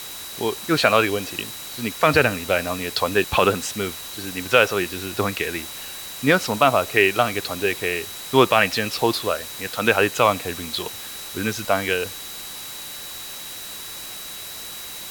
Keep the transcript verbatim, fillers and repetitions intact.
我又想到一个问题，就是你放假两个礼拜，然后你的团队跑得很 smooth， 就是你不在的时候，也就是都很给力。你有什么办法可以让一个团队可以，如果把你今天抽出来，你的团队还是照样可以运作？我真的是当一个